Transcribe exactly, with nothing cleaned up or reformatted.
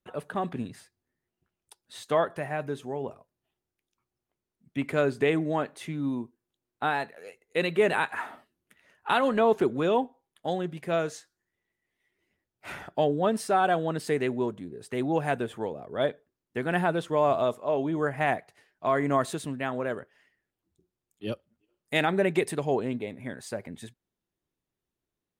of companies start to have this rollout because they want to, uh, and again, I, I don't know if it will, only because on one side, I want to say they will do this. They will have this rollout, right? They're going to have this rollout of, oh, we were hacked, or, you know, our system's down, whatever. Yep. And I'm going to get to the whole end game here in a second. Just